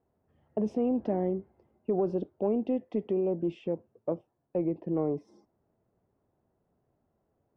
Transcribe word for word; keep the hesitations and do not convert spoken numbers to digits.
At the same time, he was appointed titular bishop of Agathonice.